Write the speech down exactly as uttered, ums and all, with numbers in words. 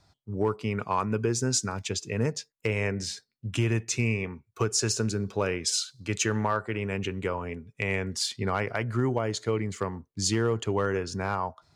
working on the business, not just in it, and get a team, put systems in place, get your marketing engine going. And, you know, I, I grew Wise Coatings from zero to where it is now